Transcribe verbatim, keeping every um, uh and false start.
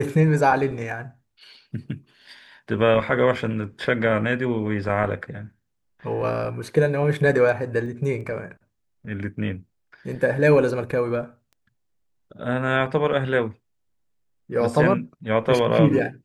الاثنين مزعلني يعني. تبقى حاجة وحشة إن تشجع نادي ويزعلك يعني. هو مشكلة ان هو مش نادي واحد، ده الاثنين كمان. الاتنين. انت اهلاوي ولا زملكاوي بقى؟ أنا يعتبر أهلاوي. بس يعتبر. يعني مش يعتبر اكيد اه. يعني.